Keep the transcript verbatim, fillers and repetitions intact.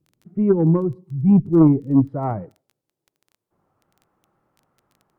feel most deeply inside.